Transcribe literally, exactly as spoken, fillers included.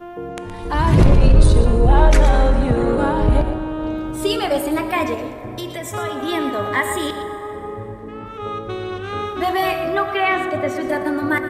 Si me ves en la calle y te estoy viendo así, bebé, no creas que te estoy tratando mal.